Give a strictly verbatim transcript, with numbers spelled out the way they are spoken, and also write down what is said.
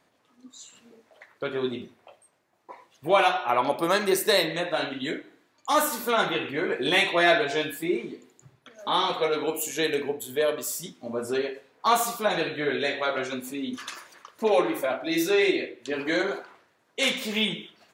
Toi, tu es au début. Voilà. Alors, on peut même décider à le mettre dans le milieu. En sifflant virgule, l'incroyable jeune fille, entre le groupe sujet et le groupe du verbe ici, on va dire en sifflant virgule, l'incroyable jeune fille, pour lui faire plaisir, virgule, écrit